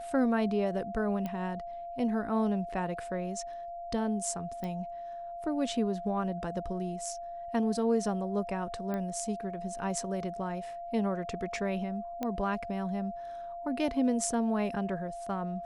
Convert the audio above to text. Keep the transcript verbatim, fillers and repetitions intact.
firm idea that Berwin had, in her own emphatic phrase, done something, for which he was wanted by the police, and was always on the lookout to learn the secret of his isolated life, in order to betray him, or blackmail him, or get him in some way under her thumb,